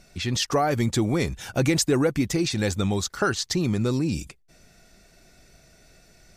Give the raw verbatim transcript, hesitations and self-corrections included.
striving to win against their reputation as the most cursed team in the league.